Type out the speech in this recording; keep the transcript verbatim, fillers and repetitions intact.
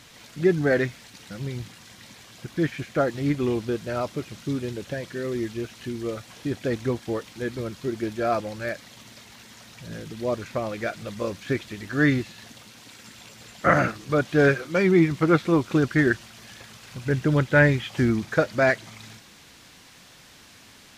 getting ready. I mean, the fish are starting to eat a little bit now. I put some food in the tank earlier just to uh, see if they'd go for it. They're doing a pretty good job on that. Uh, the water's finally gotten above sixty degrees. But the uh, main reason for this little clip here, I've been doing things to cut back